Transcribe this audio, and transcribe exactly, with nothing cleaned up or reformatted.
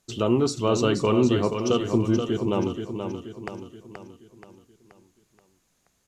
Des Landes war Saigon die Hauptstadt von Südvietnam.